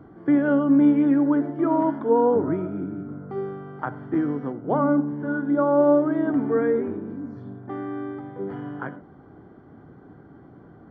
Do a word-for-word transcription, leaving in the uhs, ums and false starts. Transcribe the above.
Fill me with your glory. I feel the warmth of your embrace.